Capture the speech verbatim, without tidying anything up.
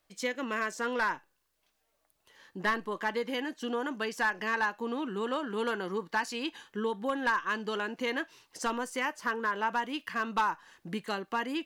check महासंघला दानपो काटे थिएन चुनौन बैशाख गाला कुनु लोलो लोलो न रूपतासी लोबोनला आन्दोलन थिएन समस्या छाङ्ना लाबारी खाम्बा विकल्परी